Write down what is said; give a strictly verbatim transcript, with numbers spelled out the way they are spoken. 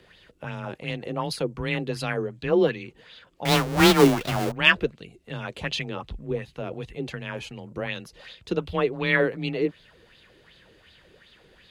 uh, and, and also brand desirability are really uh, rapidly uh, catching up with uh, with international brands, to the point where, I mean, it